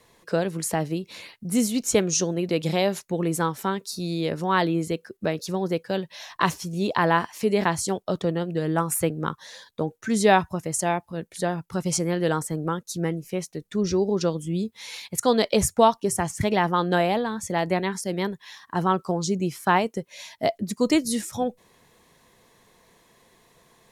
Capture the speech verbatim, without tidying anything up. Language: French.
Vous le savez, dix-huitième journée de grève pour les enfants qui vont, à les éco- ben, qui vont aux écoles affiliées à la Fédération autonome de l'enseignement. Donc, plusieurs professeurs, pro- plusieurs professionnels de l'enseignement qui manifestent toujours aujourd'hui. Est-ce qu'on a espoir que ça se règle avant Noël? Hein? C'est la dernière semaine avant le congé des fêtes. Euh, du côté du Front